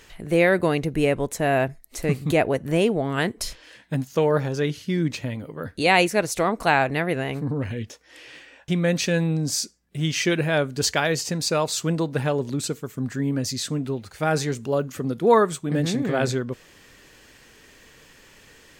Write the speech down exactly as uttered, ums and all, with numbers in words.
they're going to be able to to get what they want. And Thor has a huge hangover. Yeah, he's got a storm cloud and everything. Right. He mentions he should have disguised himself, swindled the hell of Lucifer from Dream as he swindled Kvasir's blood from the dwarves. We mm-hmm. mentioned Kvasir before.